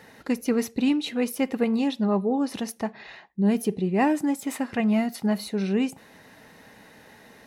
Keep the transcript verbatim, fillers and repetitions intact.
и восприимчивость этого нежного возраста, но эти привязанности сохраняются на всю жизнь.